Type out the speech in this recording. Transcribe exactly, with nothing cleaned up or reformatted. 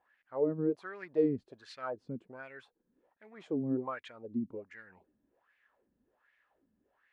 However, it's early days to decide such matters, and we shall learn much on the depot journey.